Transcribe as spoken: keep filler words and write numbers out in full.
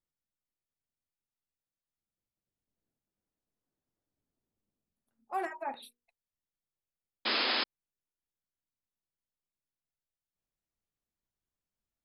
Oh la vache.